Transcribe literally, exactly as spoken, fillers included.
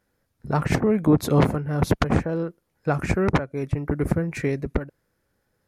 Luxury goods often have special luxury packaging to differentiate the product.